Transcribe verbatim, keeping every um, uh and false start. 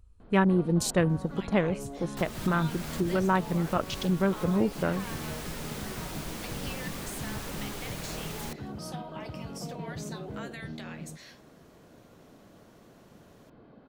The uneven stones of the terrace the steps mounted to were lichen botched and broken also.